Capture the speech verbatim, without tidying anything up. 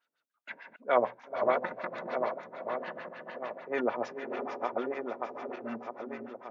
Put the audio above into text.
آه، آه، آه، آه، آه، إيه اللي حصل؟ إيه اللي حصل؟ إيه اللي حصل؟ إمم، إيه اللي حصل؟